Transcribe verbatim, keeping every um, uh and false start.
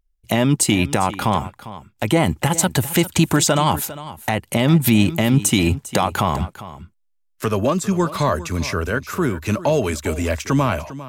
M T dot com. Again, that's up to fifty percent off at M V M T dot com. For the ones who work hard to ensure their crew can always go the extra mile,